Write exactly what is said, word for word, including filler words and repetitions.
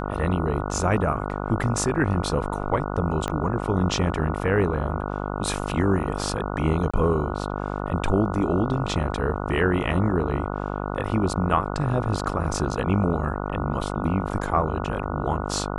At any rate, Zidoc, who considered himself quite the most wonderful enchanter in Fairyland, was furious at being opposed, and told the old enchanter very angrily that he was not to have his classes any more and must leave the college at once.